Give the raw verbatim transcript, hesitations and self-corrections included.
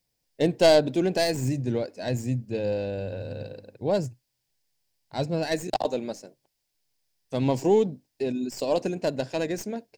انت بتقول انت عايز تزيد دلوقتي، عايز تزيد آه، وزن، عايز مثلا عايز تزيد عضل مثلا. فالمفروض السعرات اللي انت هتدخلها جسمك